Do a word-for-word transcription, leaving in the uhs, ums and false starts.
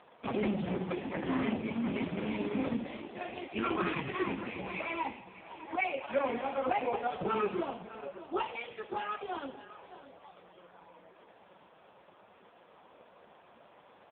What is the problem?